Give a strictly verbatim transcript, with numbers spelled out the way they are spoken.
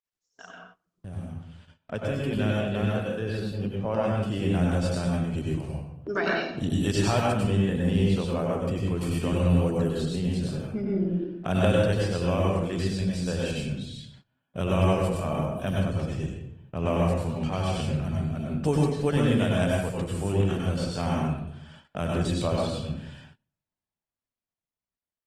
Yeah. I think in a, in a, there's an important key in understanding people. Right. It's hard to meet the needs of other people if you don't know what those needs are. Mm-hmm. And that takes a lot of listening sessions, a lot of uh, empathy, a lot of compassion, and, and put, putting in an effort to fully understand uh, this person.